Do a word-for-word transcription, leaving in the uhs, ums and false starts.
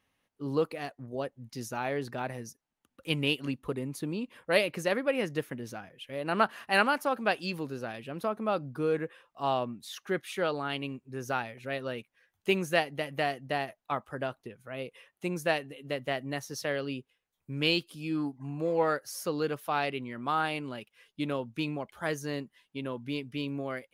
look at what desires God has innately put into me, right? Because everybody has different desires, right? And I'm not and I'm not talking about evil desires. I'm talking about good um scripture aligning desires, right? Like things that that that that are productive, right? Things that that that necessarily make you more solidified in your mind, like, you know, being more present, you know, being being more